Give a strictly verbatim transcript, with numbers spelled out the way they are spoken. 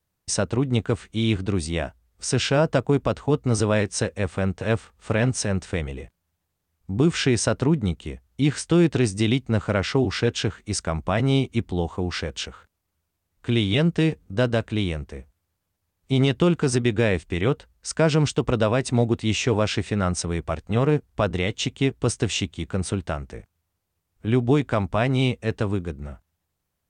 сотрудников и их друзья. В США такой подход называется эф энд эф – Friends and Family. Бывшие сотрудники, их стоит разделить на хорошо ушедших из компании и плохо ушедших. Клиенты, да-да, клиенты. И не только забегая вперед, скажем, что продавать могут еще ваши финансовые партнеры, подрядчики, поставщики, консультанты. Любой компании это выгодно.